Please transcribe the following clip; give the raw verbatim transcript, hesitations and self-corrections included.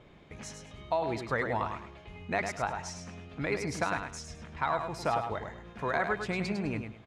Always great wine. Next class. Amazing science. Powerful software. Forever changing the